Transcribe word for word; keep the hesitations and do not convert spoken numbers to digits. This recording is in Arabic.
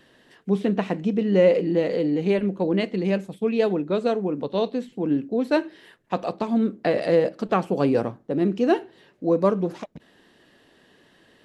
بص انت هتجيب ال- ال- اللي هي المكونات اللي هي الفاصوليا والجزر والبطاطس والكوسه، هتقطعهم آه، آه، قطع صغيره، تمام كده. وبرضو